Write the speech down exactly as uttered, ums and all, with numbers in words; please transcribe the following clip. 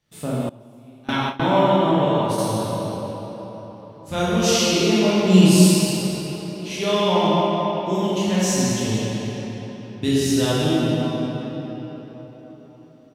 فرمود شیعه ما نیست. شیعه اون کسی که به زبون